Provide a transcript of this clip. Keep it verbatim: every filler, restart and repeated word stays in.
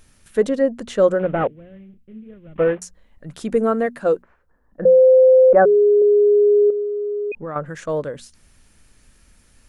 fidgeted the children about wearing India rubbers and keeping on their coats, and were on her shoulders.